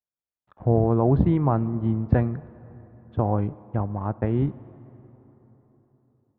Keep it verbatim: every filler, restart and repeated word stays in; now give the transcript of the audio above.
何老師問現正在油麻地